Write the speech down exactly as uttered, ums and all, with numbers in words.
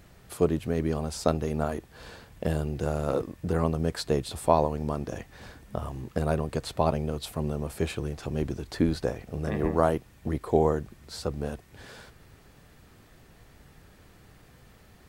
footage maybe on a Sunday night, and uh, they're on the mix stage the following Monday. Um, and I don't get spotting notes from them officially until maybe the Tuesday. And then mm-hmm. you write, record, submit.